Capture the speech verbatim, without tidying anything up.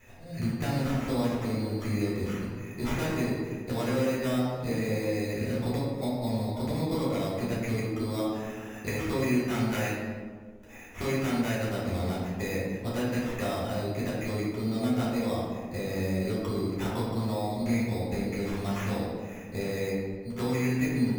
大本当はというおそらく我々が、えー、子供の頃から受けた教育は、えー、そういう考え、そういう考え方ではなくて、私たちが受けた教育の中では、えー、よく他国の言語を勉強しましょう、えー、どういうテクニ